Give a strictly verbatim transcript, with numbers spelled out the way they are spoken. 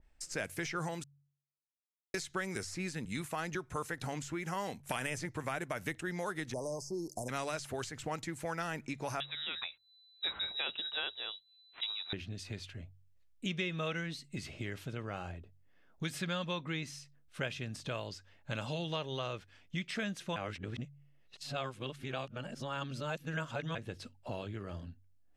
at Fisher Homes. This spring, the season you find your perfect home sweet home. Financing provided by Victory Mortgage, L L C, M L S four six one two four nine, equal house. Business history. eBay Motors is here for the ride. With some elbow grease, fresh installs, and a whole lot of love, you transform our that's all your own.